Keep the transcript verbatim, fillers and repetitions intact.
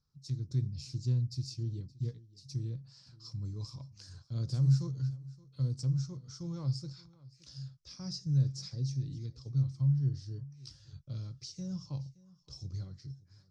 这个对你的时间就其实也也就也很不友好。呃，咱们说，呃，咱们说说回奥斯卡，他现在采取的一个投票方式是，呃，偏好投票制。